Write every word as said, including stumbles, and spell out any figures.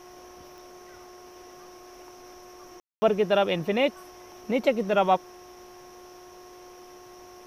ऊपर की तरफ इन्फिनिट, नीचे की तरफ आप